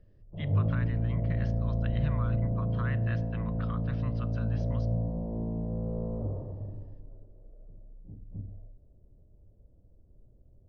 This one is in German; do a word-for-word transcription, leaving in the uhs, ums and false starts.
Die Partei Die Linke ist aus der ehemaligen Partei des demokratischen Sozialismus.